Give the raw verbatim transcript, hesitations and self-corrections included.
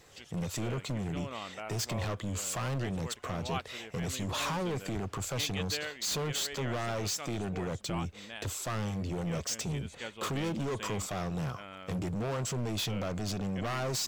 In the theater community, this can help you find your next project, and if you hire theater professionals, search the Rise Theater Directory to find your next team. Create your profile now and get more information by visiting rise